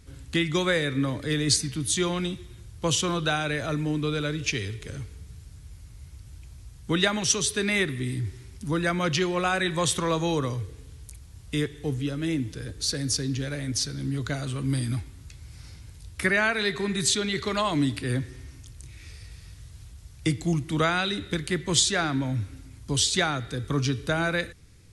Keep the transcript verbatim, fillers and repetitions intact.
che il governo e le istituzioni possono dare al mondo della ricerca. Vogliamo sostenervi, vogliamo agevolare il vostro lavoro e ovviamente senza ingerenze, nel mio caso almeno. Creare le condizioni economiche e culturali perché possiamo, possiate progettare